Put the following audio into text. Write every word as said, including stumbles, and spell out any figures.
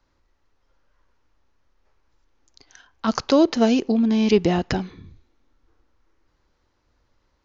А кто твои умные ребята?